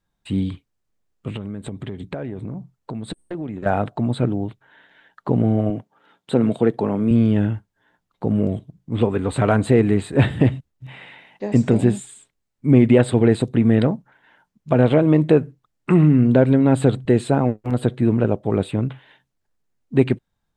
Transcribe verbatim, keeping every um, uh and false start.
sí, pues realmente son prioritarios, ¿no? Como seguridad, como salud, como pues a lo mejor economía, como lo de los aranceles. Ya sé. Entonces, me iría sobre eso primero para realmente darle una certeza, una certidumbre a la población de que